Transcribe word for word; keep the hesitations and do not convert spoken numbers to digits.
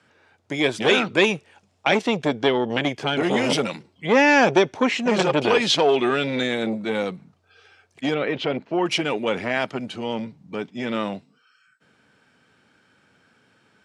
because yeah. they they. I think that there were many times they're using them. Yeah, they're pushing them into this. He's a placeholder, and and uh, you know, it's unfortunate what happened to him, but you know.